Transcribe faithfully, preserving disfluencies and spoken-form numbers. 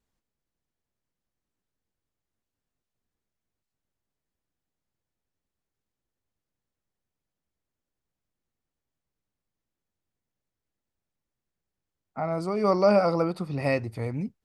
انا ذوقي والله اغلبيته في الهادي، فاهمني.